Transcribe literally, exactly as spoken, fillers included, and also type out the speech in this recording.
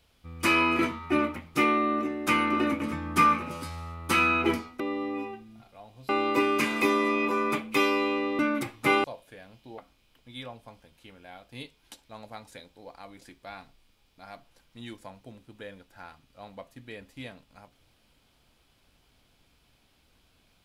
ลองทดสอบเสียงตัวเมื่อกี้ลองฟังเสียงคีย์ไปแล้วทีนี้ลองฟังเสียงตัว อาร์ วี สิบ บ้างนะครับมีอยู่สองปุ่มคือเบนกับไทม์ลองปรับที่เบนเที่ยงนะครับ